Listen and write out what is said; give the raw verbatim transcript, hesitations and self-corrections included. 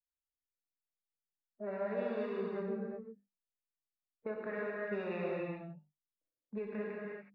Ay, yo, yo creo que, yo creo